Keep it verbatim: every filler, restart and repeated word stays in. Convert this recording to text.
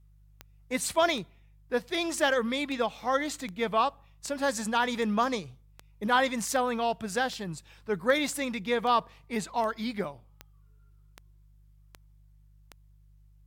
It's funny, the things that are maybe the hardest to give up sometimes is not even money and not even selling all possessions. The greatest thing to give up is our ego.